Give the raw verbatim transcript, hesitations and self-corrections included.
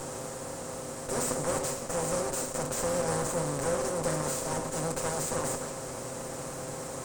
This book prevents the killer from writing down fact details